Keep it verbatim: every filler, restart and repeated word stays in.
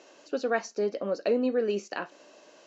was arrested and was only released after